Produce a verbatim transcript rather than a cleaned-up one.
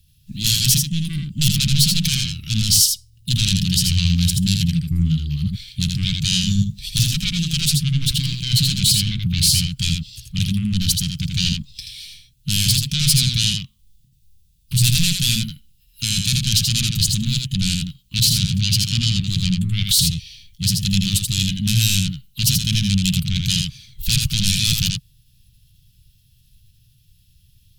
Ja sitten niinku uskallan sanoa, ns. Itäinen homma, ja sitten niitä niinku kuunnellaan. Ja tuota, ja sitten tämä on tarvitsisi myöskin sisä tuossa elokuvassa, että ainakin mun mielestä, että tota, sitten taas joka, kun se lähdetään tarpeeksi analyyttisesti miettimään asioita vaan sen analytiikan vuoksi, ja sitten niin just niin nähdään asiat enemmän niinku tuota faktoina ja